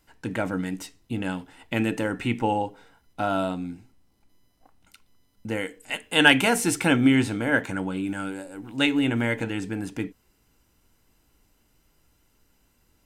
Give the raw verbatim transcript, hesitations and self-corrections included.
the government, you know, and that there are people um, there. And I guess this kind of mirrors America in a way, you know. Lately in America, there's been this big